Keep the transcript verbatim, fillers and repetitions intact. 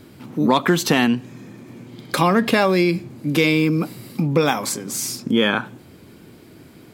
Rutgers ten. Connor Kelly game blouses. Yeah.